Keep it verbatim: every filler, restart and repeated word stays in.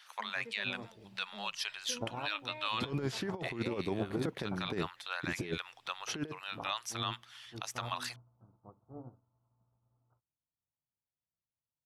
Colleghi 모든 모처를 수동력 저는 실버 골드가 너무 쾌적했는데 이제 플랫